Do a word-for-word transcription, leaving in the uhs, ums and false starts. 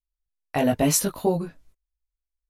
Alabasterkrukke.